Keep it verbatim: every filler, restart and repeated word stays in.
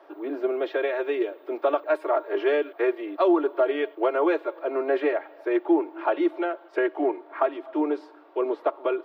ويلزم المشاريع هذه تنطلق أسرع الأجال. هذه أول الطريق، وأنا واثق أن النجاح سيكون حليفنا، سيكون حليف تونس والمستقبل